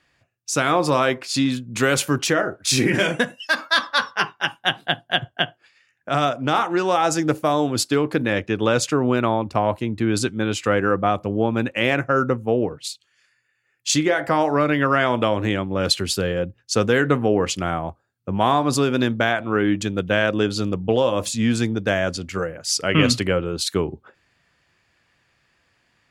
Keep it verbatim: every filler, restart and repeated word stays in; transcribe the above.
sounds like she's dressed for church, you know? uh, not realizing the phone was still connected, Lester went on talking to his administrator about the woman and her divorce. She got caught running around on him, Lester said, so they're divorced now. The mom is living in Baton Rouge and the dad lives in the Bluffs using the dad's address, I guess, mm. to go to the school.